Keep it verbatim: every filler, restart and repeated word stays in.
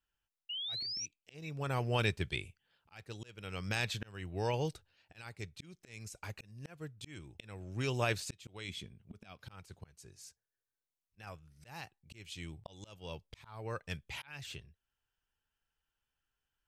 I could be anyone I wanted to be. I could live in an imaginary world, and I could do things I could never do in a real-life situation without consequences. Now that gives you a level of power and passion